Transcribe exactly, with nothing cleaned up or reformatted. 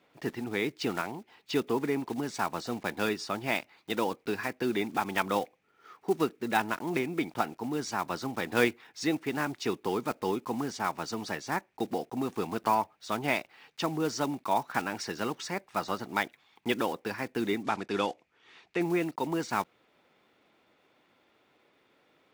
Thừa Thiên Huế chiều nắng, chiều tối và đêm có mưa rào và dông vài nơi, gió nhẹ, nhiệt độ từ hai mươi tư đến ba mươi lăm độ. Khu vực từ Đà Nẵng đến Bình Thuận có mưa rào và dông vài nơi, riêng phía Nam chiều tối và tối có mưa rào và dông rải rác, cục bộ có mưa vừa mưa to, gió nhẹ. Trong mưa dông có khả năng xảy ra lốc sét và gió giật mạnh, nhiệt độ từ hai mươi tư đến ba mươi tư độ. Tây Nguyên có mưa rào